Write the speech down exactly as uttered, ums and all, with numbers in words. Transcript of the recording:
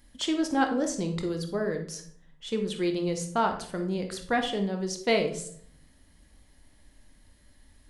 She was not listening to his words. She was reading his thoughts from the expression of his face.